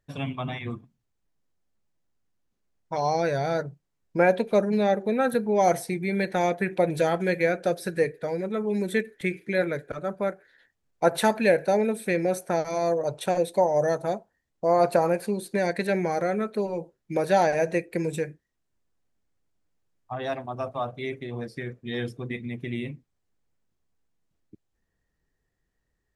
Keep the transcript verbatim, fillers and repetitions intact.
Run बनाई हो। हाँ यार, मैं तो करुण नायर को ना, जब वो आरसीबी में था फिर पंजाब में गया तब से देखता हूँ। मतलब वो मुझे ठीक प्लेयर लगता था, पर अच्छा प्लेयर था, मतलब फेमस था और अच्छा उसका ऑरा था। और अचानक से उसने आके जब मारा ना तो मजा आया देख के मुझे। हाँ यार, मजा तो आती है कि वैसे प्लेयर्स को देखने के लिए।